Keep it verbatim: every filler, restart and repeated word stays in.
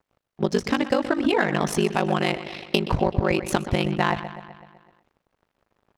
we'll just kind of go from here, and I'll see if I want to incorporate something that